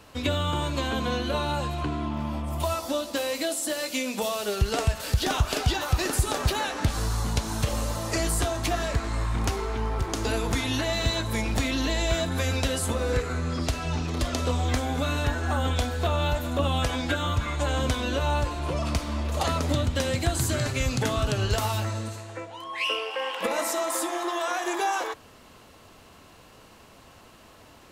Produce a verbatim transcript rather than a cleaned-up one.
Young and alive, fuck what they are saying, what a lie. Yeah, yeah, it's okay, it's okay that we living, we living this way. Don't know where I'm on five, but I'm young and alive. Fuck what they are saying, what a lie. Verso solo hai di